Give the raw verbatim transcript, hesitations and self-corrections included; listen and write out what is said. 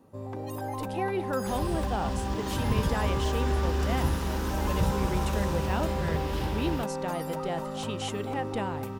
To carry her home with us, that she may die a shameful death. But if we return without her, we must die the death she should have died.